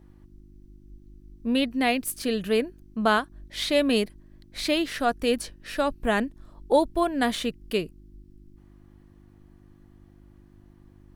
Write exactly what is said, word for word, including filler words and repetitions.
midnights children বা শেমএর সেই সতেজ সপ্রাণ ঔপন্যাসিককে